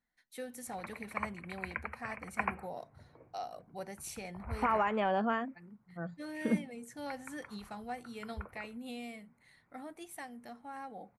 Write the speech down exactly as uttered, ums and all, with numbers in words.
就至少我就可以放在里面，我也不怕等下如果呃我的钱会花完了的话，嗯，对，没错，就是以防万一的那种概念。然后第三的话，我